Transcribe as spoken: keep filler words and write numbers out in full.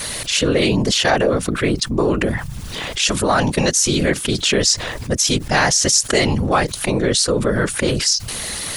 She lay in the shadow of a great boulder. Chauvelin could not see her features, but he passed his thin, white fingers over her face.